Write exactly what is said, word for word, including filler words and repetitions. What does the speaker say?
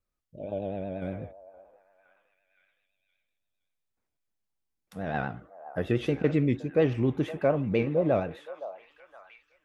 É, a gente tem que admitir que as lutas ficaram bem melhores.